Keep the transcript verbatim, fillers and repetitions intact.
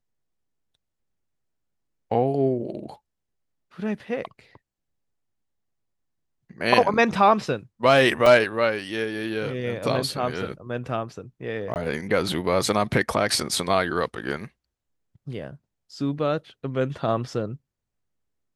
Oh, Who did I pick? Oh, man. Amen Thompson. Right, right, right. Yeah, yeah, Yeah, yeah. yeah, And yeah, Amen Thompson, yeah. Thompson. Amen Thompson. Yeah, yeah, All right, and got Zubas, and I picked Claxton, so now you're up again. yeah. Zubac, Amen Thompson.